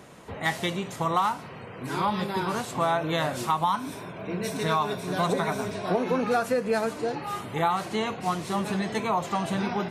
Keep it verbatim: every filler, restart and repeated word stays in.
এক কেজি ছোলা এবং একটি করে ইয়ে সাবান দেওয়া হচ্ছে দশ টাকা দাম। কোন কোন ক্লাসে দেওয়া হচ্ছে? দেওয়া হচ্ছে পঞ্চম শ্রেণী থেকে অষ্টম শ্রেণী পর্যন্ত।